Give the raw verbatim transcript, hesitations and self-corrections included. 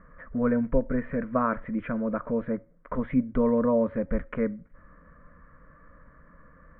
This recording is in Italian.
vuole un po' preservarsi, diciamo, da cose così dolorose, perché